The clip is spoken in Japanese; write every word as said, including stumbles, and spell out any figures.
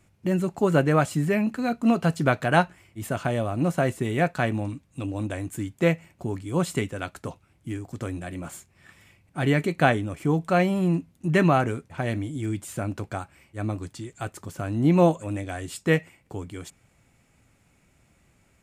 連続講座では自然科学の立場から諫早湾の再生や開門の問題について講義をしていただくということになります。有明海の評価委員でもある早見雄一さんとか山口敦子さんにもお願いして講義をして